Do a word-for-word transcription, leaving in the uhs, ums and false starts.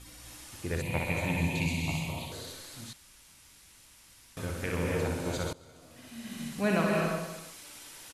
Y después hay muchísimas cosas. Tercero, esas cosas. Bueno.